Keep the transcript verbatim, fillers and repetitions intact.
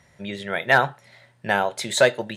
I'm using right now. Now to cycle